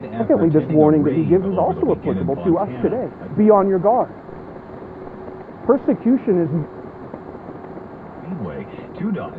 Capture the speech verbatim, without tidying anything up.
Secondly, this warning that he gives is also applicable to us today. Be on your guard. Persecution is... Speedway, two dots.